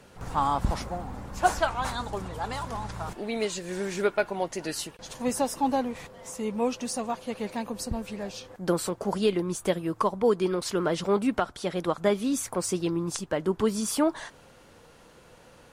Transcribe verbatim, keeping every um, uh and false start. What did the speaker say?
Enfin, franchement, ça sert à rien de remuer la merde. Hein, enfin. Oui, mais je ne veux pas commenter dessus. Je trouvais ça scandaleux. C'est moche de savoir qu'il y a quelqu'un comme ça dans le village. Dans son courrier, le mystérieux Corbeau dénonce l'hommage rendu par Pierre-Édouard Davis, conseiller municipal d'opposition.